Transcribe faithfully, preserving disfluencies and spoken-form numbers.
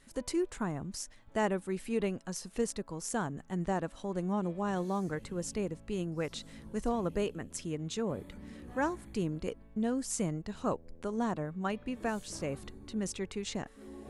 The two triumphs, that of refuting a sophistical son and that of holding on a while longer to a state of being which, with all abatements, he enjoyed, Ralph deemed it no sin to hope the latter might be vouchsafed to Mister Touchett.